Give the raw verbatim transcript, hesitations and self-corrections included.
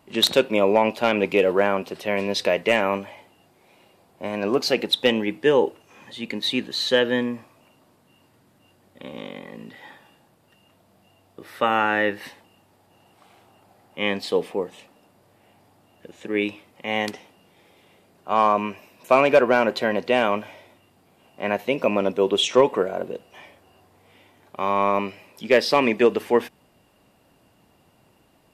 It just took me a long time to get around to tearing this guy down, and it looks like it's been rebuilt. As you can see, the seven and the five and so forth, the three, and um, finally got around to tearing it down, and I think I'm gonna build a stroker out of it. Um, you guys saw me build the four